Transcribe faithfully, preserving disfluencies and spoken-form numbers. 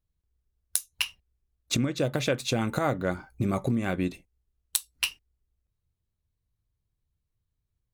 Kimwe kya kashatu kya nkaaga ni makumi abiri.